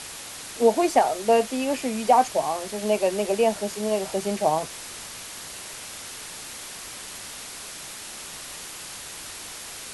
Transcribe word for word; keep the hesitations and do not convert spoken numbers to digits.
我会想的第一个是瑜伽床，就是那个那个练核心的那个核心床。